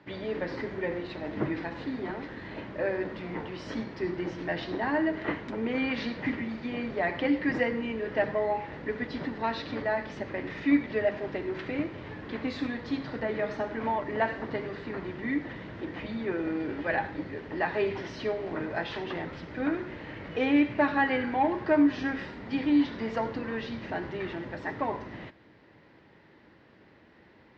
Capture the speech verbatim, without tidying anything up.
Parce que vous l'avez sur la bibliographie hein, euh, du, du site des Imaginales, mais j'ai publié il y a quelques années notamment le petit ouvrage qui est là, qui s'appelle Fugue de La Fontaine aux Fées, qui était sous le titre d'ailleurs simplement La Fontaine aux Fées au début, et puis euh, voilà, la réédition euh, a changé un petit peu. Et parallèlement, comme je dirige des anthologies, enfin des, j'en ai pas cinquante,